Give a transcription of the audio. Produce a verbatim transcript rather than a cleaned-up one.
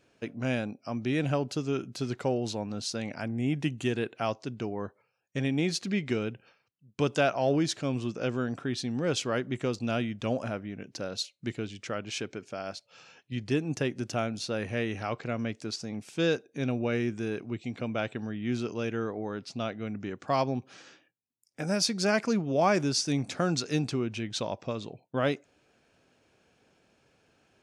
Like, man, I'm being held to the to the coals on this thing. I need to get it out the door, and it needs to be good. But that always comes with ever increasing risk, right? Because now you don't have unit tests because you tried to ship it fast. You didn't take the time to say, hey, how can I make this thing fit in a way that we can come back and reuse it later, or it's not going to be a problem. And that's exactly why this thing turns into a jigsaw puzzle, right?